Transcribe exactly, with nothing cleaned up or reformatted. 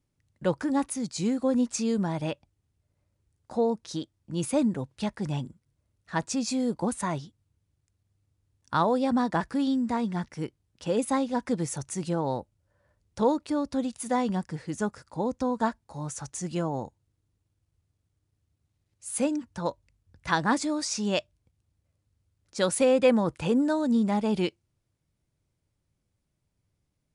ろくがつじゅうごにち生まれ、公紀にせんろっぴゃくねん、はちじゅうごさい。青山学院大学経済学部卒業、東京都立大学附属高等学校卒業。遷都多賀城市へ。女性でも天皇になれる。